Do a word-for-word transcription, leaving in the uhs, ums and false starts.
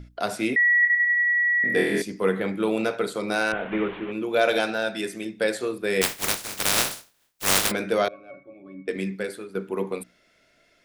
Así, de si por ejemplo una persona, digo, si un lugar gana diez mil pesos de puras entradas, probablemente va a ganar como veinte mil pesos de puro consumo.